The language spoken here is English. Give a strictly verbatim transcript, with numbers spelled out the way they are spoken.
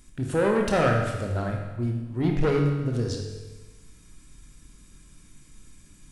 Before retiring for the night, we repaid the visit.